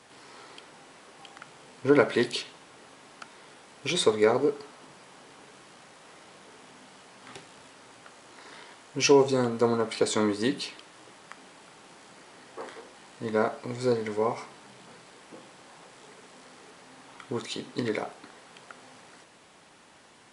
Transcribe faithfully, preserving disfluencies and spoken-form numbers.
Je l'applique, je sauvegarde, je reviens dans mon application musique, et là, vous allez le voir, Woodkid, il est là.